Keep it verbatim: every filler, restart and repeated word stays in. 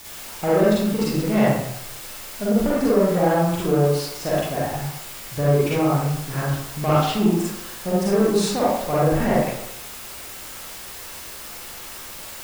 I went and fitted it again, and the photo went down towards Set Fair, very dry and much heat, until it was stopped by the peg.